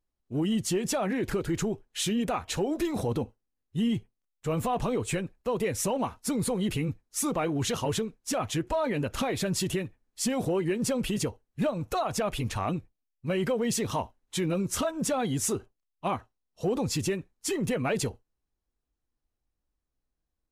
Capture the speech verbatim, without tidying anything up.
五一节假日特推出十一大酬宾活动：一、转发朋友圈到店扫码赠送一瓶四百五十毫升价值八元的泰山七天鲜活原浆啤酒，让大家品尝。每个微信号只能参加一次。二、活动期间进店买酒